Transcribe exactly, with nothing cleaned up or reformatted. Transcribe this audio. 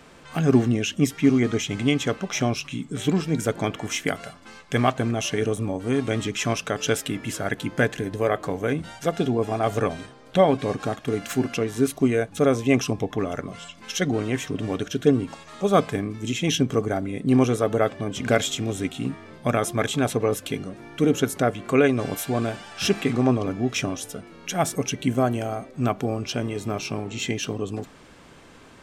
ale również inspiruje do sięgnięcia po książki z różnych zakątków świata. Tematem naszej rozmowy będzie książka czeskiej pisarki Petry Dworakowej zatytułowana Wrony. To autorka, której twórczość zyskuje coraz większą popularność, szczególnie wśród młodych czytelników. Poza tym w dzisiejszym programie nie może zabraknąć garści muzyki oraz Marcina Sobalskiego, który przedstawi kolejną odsłonę szybkiego monologu o książce. Czas oczekiwania na połączenie z naszą dzisiejszą rozmową